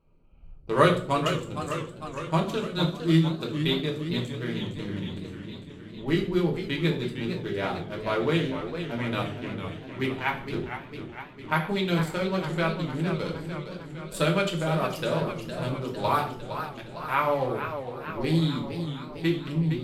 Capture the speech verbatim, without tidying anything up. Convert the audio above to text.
The right consciousness, consciousness is the biggest mystery in humanity. We will figure this mystery out, and by we, I mean us, you know, we have to. How can we know so much about the universe, so much about ourselves, in terms of life, how we fit in